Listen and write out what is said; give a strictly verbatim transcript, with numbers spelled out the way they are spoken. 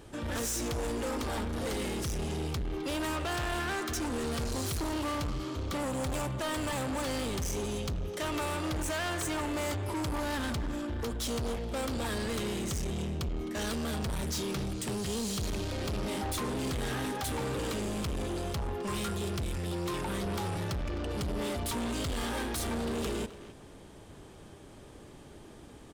basi wendo mapenzi. Nina bahati wala kufungu, nuru nyota na mwezi. Kama mzazi umekuwa ukinipa malezi. Kama maji mtungini nimetulia tuli, wengine mimi wanini nimetulia tuli.